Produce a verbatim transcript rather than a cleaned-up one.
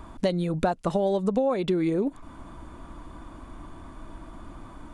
Then you bet the whole of the boy, do you?